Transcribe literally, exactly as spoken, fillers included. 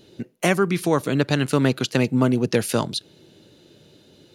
ever before for independent filmmakers to make money with their films.